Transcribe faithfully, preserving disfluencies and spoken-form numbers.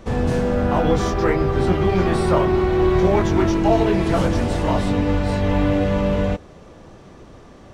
Our strength is a luminous sun, towards which all intelligence blossoms.